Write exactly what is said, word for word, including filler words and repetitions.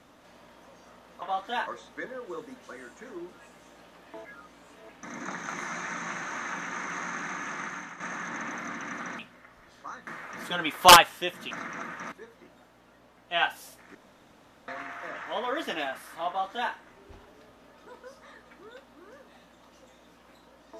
How about that? Our spinner will be player two. It's going to be five fifty. S. Well, there is an S. How about that?